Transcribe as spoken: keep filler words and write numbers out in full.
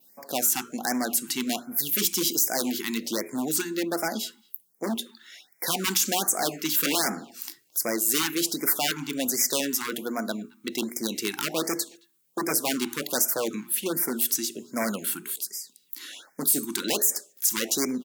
Podcasts hatten, einmal zum Thema, wie wichtig ist eigentlich eine Diagnose in dem Bereich und kann man Schmerz eigentlich verlernen? Zwei sehr wichtige Fragen, die man sich stellen sollte, wenn man dann mit dem Klientel arbeitet. Und das waren die Podcast-Folgen vierundfünfzig und neunundfünfzig. Und zu guter Letzt zwei Themen,